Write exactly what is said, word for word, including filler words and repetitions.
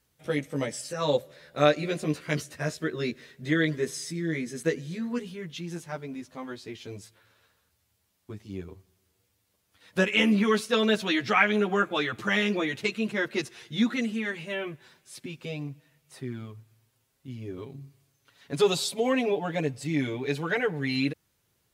prayed for myself, uh, even sometimes desperately during this series, is that you would hear Jesus having these conversations with you. That in your stillness, while you're driving to work, while you're praying, while you're taking care of kids, you can hear him speaking to you. And so this morning what we're going to do is we're going to read